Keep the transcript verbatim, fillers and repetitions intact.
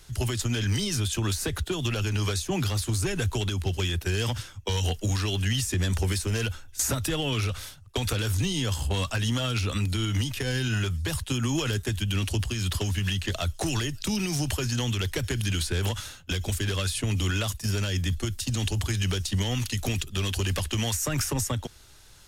professionnels misent sur le secteur de la rénovation grâce aux aides accordées aux propriétaires. Or, aujourd'hui, ces mêmes professionnels s'interrogent quant à l'avenir, à l'image de Michael Berthelot, à la tête de l'entreprise de travaux publics à Courlay, tout nouveau président de la CAPEB des Deux-Sèvres, la Confédération de l'artisanat et des petites entreprises du bâtiment, qui compte dans notre département cinq cent cinquante